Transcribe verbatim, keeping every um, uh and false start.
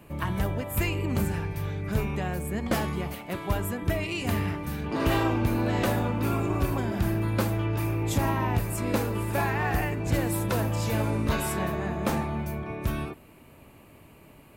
I know it seems, who doesn't love you? It wasn't me. Lonely room, try to find just what you're missing.